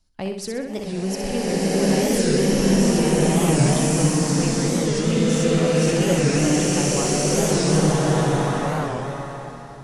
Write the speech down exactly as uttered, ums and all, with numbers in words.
I observed that he was paler than I had seen him.